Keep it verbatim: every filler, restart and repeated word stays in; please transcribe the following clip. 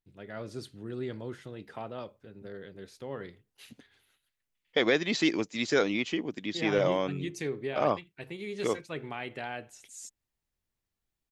Like I was just really emotionally caught up in their in their story. Hey, where did you see it? Was did you see that on YouTube or did you see Yeah, on, that You- on on? YouTube. Yeah, I Oh, think I think you can just cool. search like my dad's